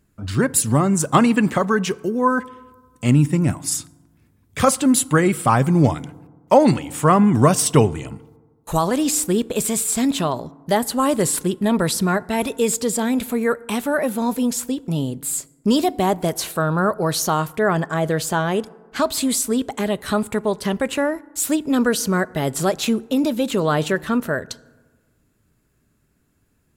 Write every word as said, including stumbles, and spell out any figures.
drips, runs, uneven coverage, or anything else. Custom Spray five in one. Only from Rust-Oleum. Quality sleep is essential. That's why the Sleep Number Smart Bed is designed for your ever-evolving sleep needs. Need a bed that's firmer or softer on either side? Helps you sleep at a comfortable temperature? Sleep Number Smart Beds let you individualize your comfort.